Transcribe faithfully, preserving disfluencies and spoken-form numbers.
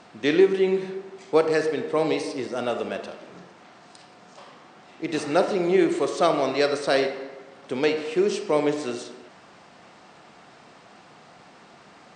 Delivering what has been promised is another matter. It is nothing new for some on the other side to make huge promises